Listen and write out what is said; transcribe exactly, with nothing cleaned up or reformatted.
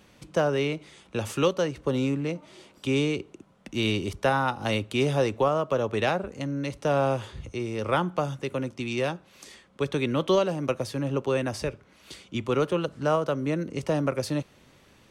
de la flota disponible que eh, está eh, que es adecuada para operar en estas eh, rampas de conectividad, puesto que no todas las embarcaciones lo pueden hacer. Y por otro lado también estas embarcaciones